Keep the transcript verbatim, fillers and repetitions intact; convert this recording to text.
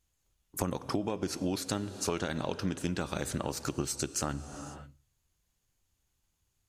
Von Oktober bis Ostern sollte ein Auto mit Winterreifen ausgerüstet sein.